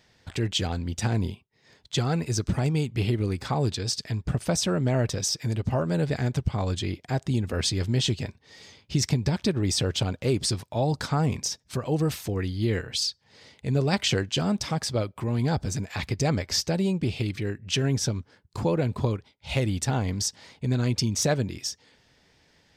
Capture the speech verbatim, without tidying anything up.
Doctor John Mitani. John is a primate behavioral ecologist and professor emeritus in the Department of Anthropology at the University of Michigan. He's conducted research on apes of all kinds for over forty years. In the lecture, John talks about growing up as an academic studying behavior during some quote-unquote heady times in the nineteen seventies.